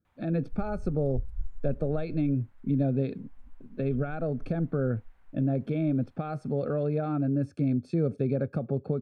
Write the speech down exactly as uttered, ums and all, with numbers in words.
and it's possible that the Lightning, you know, they they rattled Kemper in that game. It's possible early on in this game too, if they get a couple quick